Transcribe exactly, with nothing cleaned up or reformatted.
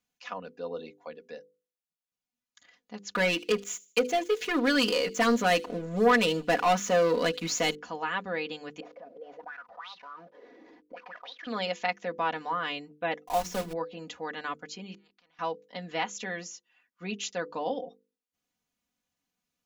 accountability quite a bit. That's great. It's it's as if you're really, it sounds like warning, but also, like you said, collaborating with these companies about a problem that can ultimately affect their bottom line, but also working toward an opportunity that can help investors reach their goal.